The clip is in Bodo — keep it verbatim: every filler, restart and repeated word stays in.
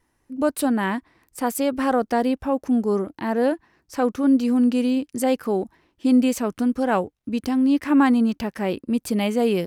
बच्चनआ सासे भारतारि फावखुंगुर आरो सावथुन दिहुनगिरि जायखौ हिन्दी सावथुनफोराव बिथांनि खामानिनि थाखाय मिथिनाय जायो।